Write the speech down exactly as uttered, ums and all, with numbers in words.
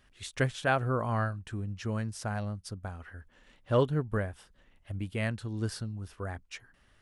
She stretched out her arm to enjoin silence about her, held her breath, and began to listen with rapture.